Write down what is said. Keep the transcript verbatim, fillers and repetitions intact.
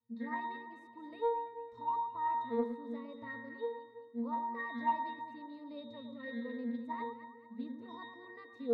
Driving स्कुलले थप पाठहरू सुझाए तापनि गत्ता ड्राइभिङ सिम्युलेटर प्रयोग गर्ने विचार विद्रोहपूर्ण थियो।